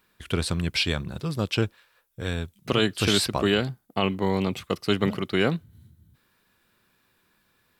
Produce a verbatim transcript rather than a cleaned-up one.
które są nieprzyjemne. To znaczy e, projekt się wysypuje spada. Albo na przykład ktoś bankrutuje?